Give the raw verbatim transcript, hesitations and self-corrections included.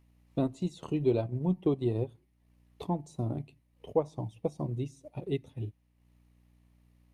vingt-six rue de la Moutaudière, trente-cinq, trois cent soixante-dix à Étrelles